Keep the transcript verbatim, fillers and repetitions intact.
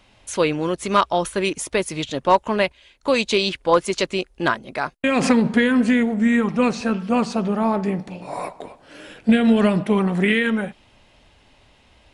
Svojim unucima ostavi specifične poklone koji će ih podsjećati na njega. Ja sam u penziji ubio, dosad radim polako, ne moram to na vrijeme.